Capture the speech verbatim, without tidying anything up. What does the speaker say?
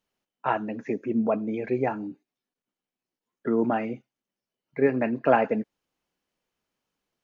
อ่านหนังสือพิมพ์วันนี้หรือยังรู้ไหมเรื่องนั้นกลายเป็น